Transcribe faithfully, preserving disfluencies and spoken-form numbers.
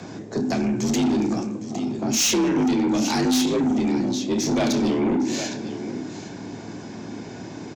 그 땅을 누리는 것, 쉼을 누리는 것, 안식을 누리는 것, 이 두 가지 내용을